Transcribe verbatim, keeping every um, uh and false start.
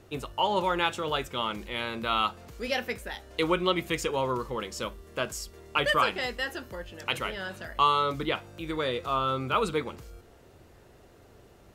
means all of our natural light's gone, and uh, we gotta fix that. It wouldn't let me fix it while we're recording, so that's I that's tried. Okay, that's unfortunate. I tried. Yeah, that's alright. Um, but yeah, either way, um, that was a big one.